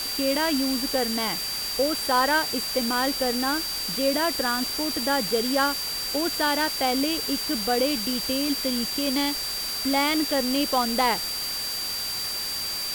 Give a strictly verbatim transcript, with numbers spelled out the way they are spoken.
केह्ड़ा यूज करना ऐ, ओह् सारा इस्तेमाल करना जेह्ड़ा ट्रांसपोर्ट दा जरिया ओह् सारा पैह्‌ले इक बड़े डिटेल तरीके नै प्लैन करने पौंदा ऐ।